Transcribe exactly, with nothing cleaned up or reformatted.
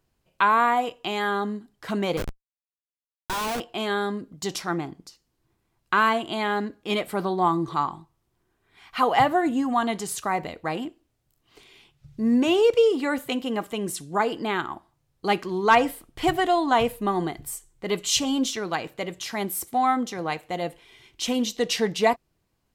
I am committed. I am determined. I am in it for the long haul. However you want to describe it, right? Maybe you're thinking of things right now, like life, pivotal life moments that have changed your life, that have transformed your life, that have changed the trajectory